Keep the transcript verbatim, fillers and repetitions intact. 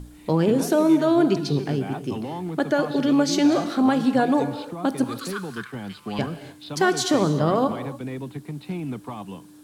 おへんさんどんりちんあいびてまたうるま市の浜比嘉の松本さんやチャーチションだ